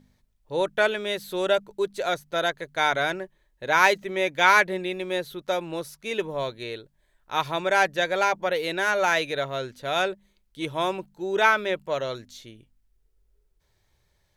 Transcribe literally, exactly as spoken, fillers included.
होटलमे शोरक उच्च स्तरक कारण रातिमे गाढ़ निन्नमे सुतब मोश्किल भऽ गेल आ हमरा जगला पर एना लागि रहल छल कि हम कूड़ामे पड़ल छी।